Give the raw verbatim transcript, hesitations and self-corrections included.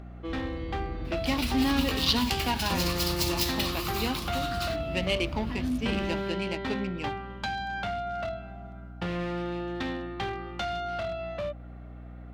Le cardinal Jean Farage et leurs compatriotes venaient les confesser et leur donner la communion.